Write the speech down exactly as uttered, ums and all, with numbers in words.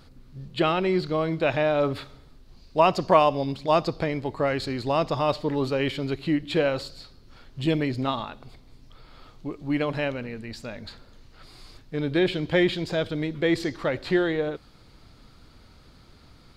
Johnny's going to have lots of problems, lots of painful crises, lots of hospitalizations, acute chests. Jimmy's not. We don't have any of these things. In addition, patients have to meet basic criteria.